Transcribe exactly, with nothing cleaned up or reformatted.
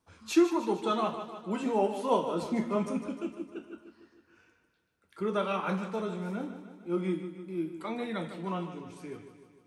치울 것도 없잖아. 오징어 없어. 나중에 가면. 그러다가 안주 떨어지면은 여기 깡냉이랑 기본 안주 좀 주세요.